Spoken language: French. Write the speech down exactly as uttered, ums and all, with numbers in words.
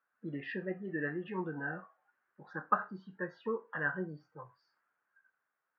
Il est chevalier de la Légion d'honneur pour sa participation à la Résistance.